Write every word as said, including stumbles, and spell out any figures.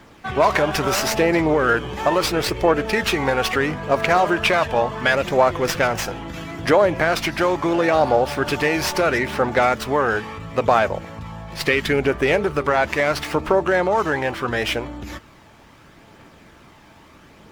Welcome to the Sustaining Word, a listener-supported teaching ministry of Calvary Chapel, Manitowoc, Wisconsin. Join Pastor Joe Guglielmo for today's study from God's Word, the Bible. Stay tuned at the end of the broadcast for program ordering information.